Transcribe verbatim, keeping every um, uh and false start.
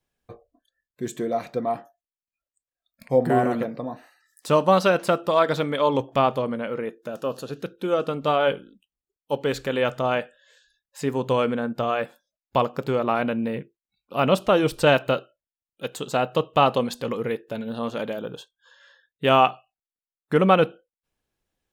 pystyy lähtemään hommaa Kyllä. rakentamaan. Se on vaan se, että sä et ole aikaisemmin ollut päätoiminen yrittäjä. Oot sä sitten työtön tai opiskelija tai sivutoiminen tai palkkatyöläinen, niin ainoastaan just se, että, että sä et ole päätoimisesti ollut yrittäjä, niin se on se edellytys. Ja kyllä mä nyt